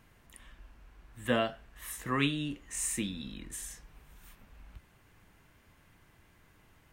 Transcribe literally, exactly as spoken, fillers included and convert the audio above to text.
The three C's.